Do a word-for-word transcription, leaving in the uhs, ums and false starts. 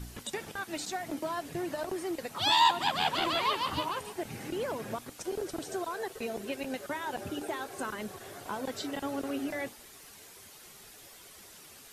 stripped off his shirt and glove, threw those into the crowd, and ran across the field while the teams were still on the field, giving the crowd a peace out sign. I'll let you know when we hear it.